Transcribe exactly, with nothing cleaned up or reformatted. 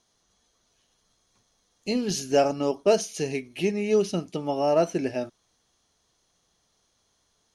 Imezdaɣ n uqqas ttheyyin yiwet n tmeɣra telha mliḥ.